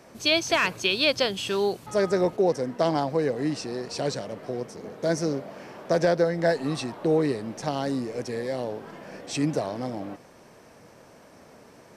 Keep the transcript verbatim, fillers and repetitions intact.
接下结业证书。在这个过程当然会有一些小小的波折，但是大家都应该允许多元差异，而且要寻找那种